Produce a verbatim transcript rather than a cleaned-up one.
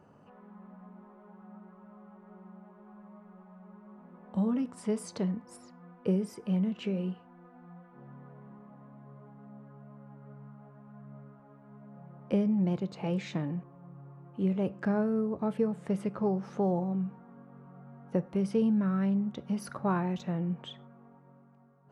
All existence is energy. In meditation, you let go of your physical form. The busy mind is quietened.